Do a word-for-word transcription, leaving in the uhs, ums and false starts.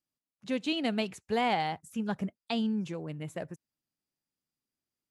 Georgina makes Blair seem like an angel in this episode.